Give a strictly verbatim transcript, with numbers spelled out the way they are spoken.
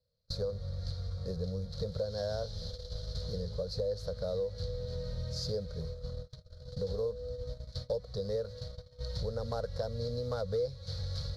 Desde muy temprana edad y en el cual se ha destacado siempre. Logró obtener una marca mínima B